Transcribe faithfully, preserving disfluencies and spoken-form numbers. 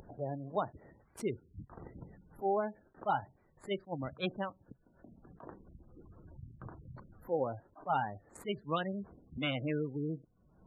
Then one, two, four, five, six. One more. Eight count. Four, five, six. Running. Man, here we